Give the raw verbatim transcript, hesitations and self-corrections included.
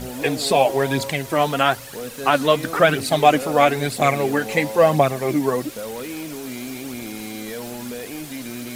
and saw where this came from, and I, I'd love to credit somebody for writing this. I don't know where it came from. I don't know who wrote it.